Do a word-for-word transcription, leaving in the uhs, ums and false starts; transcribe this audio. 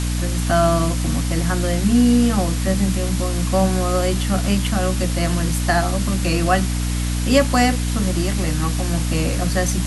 te has estado como que alejando de mí, o te has sentido un poco incómodo, he hecho, he hecho algo que te haya molestado, porque igual ella puede sugerirle, ¿no? Como que, o sea, si